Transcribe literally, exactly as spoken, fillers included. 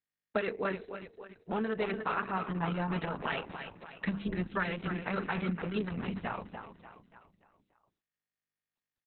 But it was one of the biggest ahas in my young adult life, because he was right. I didn't, I, I didn't believe in myself.